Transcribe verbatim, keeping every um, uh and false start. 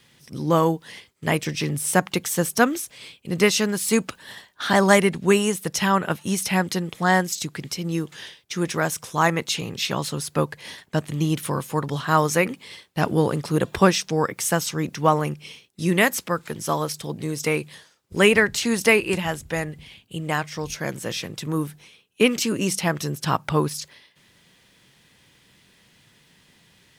low nitrogen septic systems. In addition, the soup highlighted ways the town of East Hampton plans to continue to address climate change. She also spoke about the need for affordable housing that will include a push for accessory dwelling units. Burke Gonzalez told Newsday later Tuesday it has been a natural transition to move into East Hampton's top post